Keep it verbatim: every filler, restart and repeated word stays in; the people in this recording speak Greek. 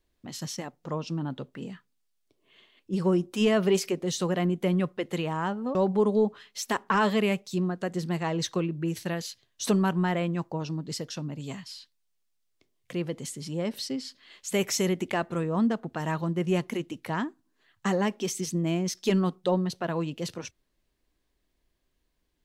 μέσα σε απρόσμενα τοπία. Η γοητεία βρίσκεται στο γρανιτένιο Πετριάδο, Όμπουργου, στα άγρια κύματα της Μεγάλης Κολυμπήθρας, στον μαρμαρένιο κόσμο της εξωμεριάς. Κρύβεται στις γεύσεις, στα εξαιρετικά προϊόντα που παράγονται διακριτικά, αλλά και στις νέες καινοτόμες παραγωγικές προσπάθειες.